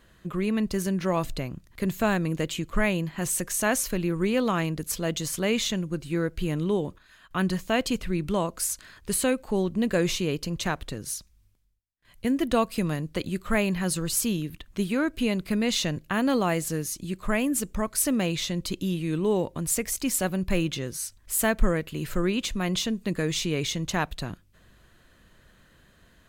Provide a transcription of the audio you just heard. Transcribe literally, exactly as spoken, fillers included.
agreement is in drafting, confirming that Ukraine has successfully realigned its legislation with European law under thirty-three blocks, the so-called negotiating chapters. In the document that Ukraine has received, the European Commission analyzes Ukraine's approximation to E U law on sixty-seven pages, separately for each mentioned negotiation chapter.